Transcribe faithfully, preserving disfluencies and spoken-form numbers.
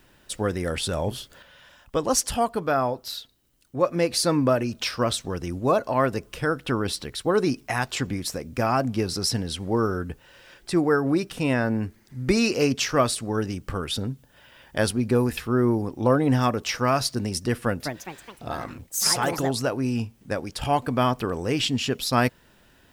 trustworthy ourselves. But let's talk about what makes somebody trustworthy. What are the characteristics? What are the attributes that God gives us in his word to where we can be a trustworthy person as we go through learning how to trust in these different um, cycles that we that we talk about, the relationship cycle?